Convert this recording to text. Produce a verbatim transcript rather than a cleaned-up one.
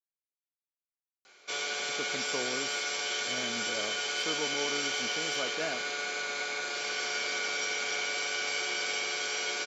controllers and uh, servo motors and things like that.